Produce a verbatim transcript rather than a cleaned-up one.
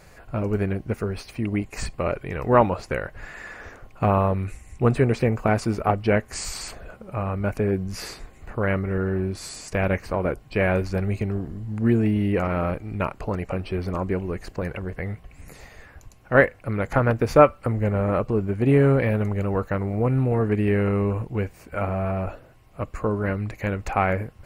uh, within the first few weeks, but you know we're almost there. Um, once you understand classes, objects, uh, methods, parameters, statics, all that jazz, then we can really uh, not pull any punches, and I'll be able to explain everything. Alright, I'm going to comment this up, I'm going to upload the video, and I'm going to work on one more video with uh, a program to kind of tie